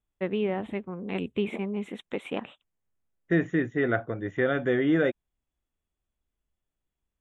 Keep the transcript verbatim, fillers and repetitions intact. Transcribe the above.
de vida, según él dicen, es especial. Sí, sí, sí, las condiciones de vida